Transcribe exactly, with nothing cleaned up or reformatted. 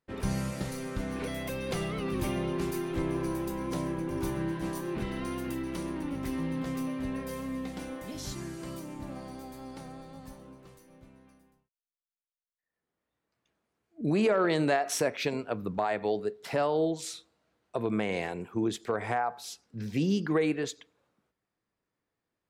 We are in that section of the Bible that tells of a man who is perhaps the greatest